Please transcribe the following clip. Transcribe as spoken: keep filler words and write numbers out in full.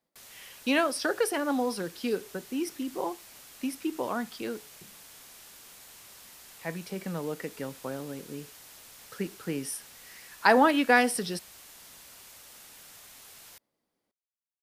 You know, circus animals are cute, but these people, these people aren't cute. Have you taken a look at Guilfoyle lately? Please, please. I want you guys to just